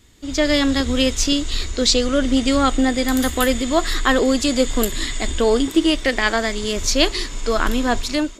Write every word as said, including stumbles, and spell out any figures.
एक जगह আমরা ঘুরেছি তো সেগুলোর ভিডিও আপনাদের আমরা পরে দেব। আর ওই যে দেখুন একটা ওই দিকে একটা দাদা দাঁড়িয়ে আছে, তো আমি ভাবছিলাম